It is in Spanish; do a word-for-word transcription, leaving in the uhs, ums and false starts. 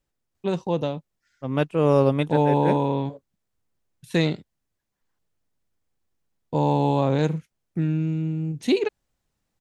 lo dejo botado. Los metros dos mil treinta y tres. O, sí, o a ver, mm, sí,